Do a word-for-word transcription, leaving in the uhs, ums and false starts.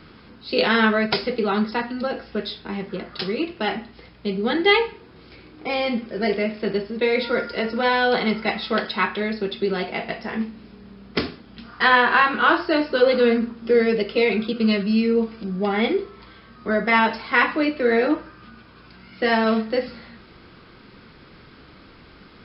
She uh, wrote the Pippi Longstocking books, which I have yet to read, but maybe one day. And like I said, this is very short as well, and it's got short chapters, which we like at bedtime. Uh, I'm also slowly going through The Care and Keeping of You one. We're about halfway through. So this